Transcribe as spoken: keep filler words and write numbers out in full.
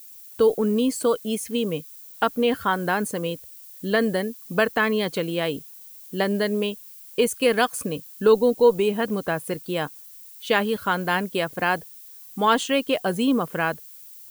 तो उन्नीस सौ ईस्वी में अपने ख़ानदान समेत लंदन बरतानिया चली आई। लंदन में इसके रक़्स ने लोगों को बेहद मुतासिर किया। शाही ख़ानदान के अफराद, मुआशरे के अज़ीम अफराद